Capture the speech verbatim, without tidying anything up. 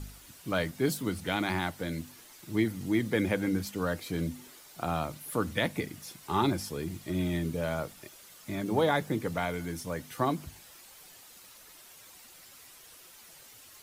Like, this was gonna happen. We've we've been heading this direction uh, for decades, honestly. And uh, and the way I think about it is like Trump.